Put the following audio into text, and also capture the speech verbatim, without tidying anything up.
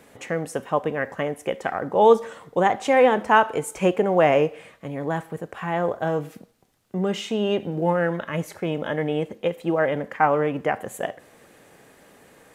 In terms of helping our clients get to our goals, well, that cherry on top is taken away and you're left with a pile of mushy, warm ice cream underneath if you are in a calorie deficit.